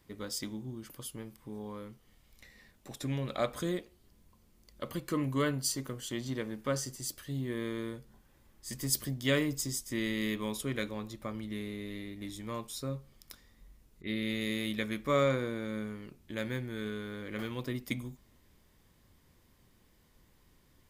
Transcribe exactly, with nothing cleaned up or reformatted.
et bah c'est Goku, je pense même pour, euh, pour tout le monde. Après, après comme Gohan, tu sais, comme je te l'ai dit, il avait pas cet esprit, euh, cet esprit de guerrier, tu sais, c'était, bon, en soi, il a grandi parmi les, les humains, tout ça, et il avait pas euh, la même, euh, la même mentalité que Goku.